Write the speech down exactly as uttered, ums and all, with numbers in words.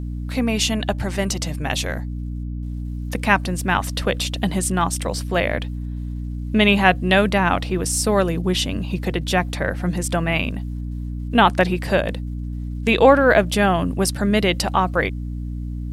cremation a preventative measure. The captain's mouth twitched and his nostrils flared. Minnie had no doubt he was sorely wishing he could eject her from his domain. Not that he could. The Order of Joan was permitted to operate